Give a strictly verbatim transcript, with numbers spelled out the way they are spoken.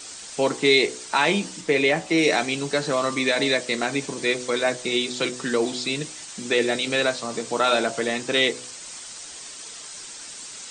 porque hay peleas que a mí nunca se van a olvidar y la que más disfruté fue la que hizo el closing del anime de la segunda temporada, la pelea entre